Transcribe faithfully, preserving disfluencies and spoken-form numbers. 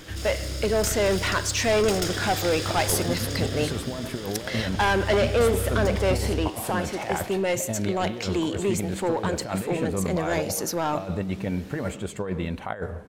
But it also impacts training and recovery quite significantly. Um, and it is anecdotally cited as the most likely reason for underperformance in a race as well. Uh, then you can pretty much destroy the entire